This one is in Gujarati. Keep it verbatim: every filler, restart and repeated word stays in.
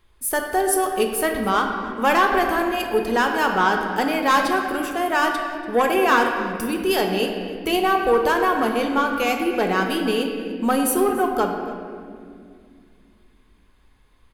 સત્તરસો એકસઠમાં વડાપ્રધાનને ઉથલાવ્યા બાદ અને રાજા કૃષ્ણરાજ વોડેયાર દ્વિતીયને તેના પોતાના મહેલમાં કેદી બનાવીને મૈસૂરનો કબ